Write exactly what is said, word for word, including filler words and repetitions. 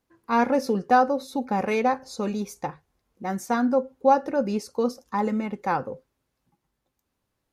ha resultado su carrera solista, lanzando cuatro discos al mercado.